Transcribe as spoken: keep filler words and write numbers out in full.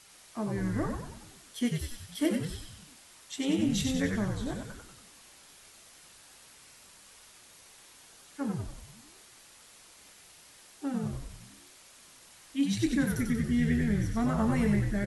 alıyorum. Kek, kek şeyin içinde kalacak. Tamam. Ha. İçli köfte gibi diyebilir miyiz? Bana ana yemekler